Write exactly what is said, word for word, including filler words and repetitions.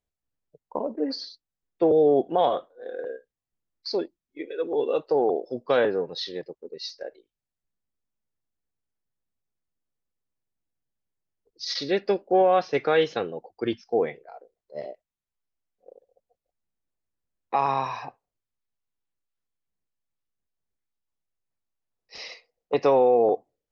他ですと、まあ、えーそう、有名なところだと、北海道の知床でしたり、知床は世界遺産の国立公園があるので、ああ、えっと、